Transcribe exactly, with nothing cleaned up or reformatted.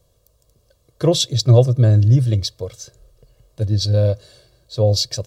cross is nog altijd mijn lievelingssport. Dat is, uh, zoals ik zat